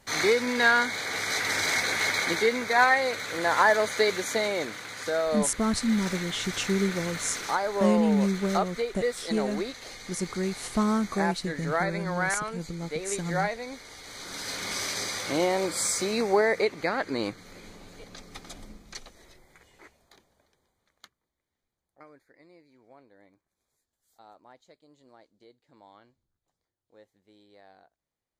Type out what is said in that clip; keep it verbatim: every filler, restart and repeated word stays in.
didn't, uh, it didn't die, and the idol stayed the same. So, in spotting Mother as she truly was, I will Learning knew well update that this in a week. Was a grief far greater after than driving around, daily son. driving, and see where it got me. Oh, and for any of you wondering, uh, my check engine light did come on with the uh,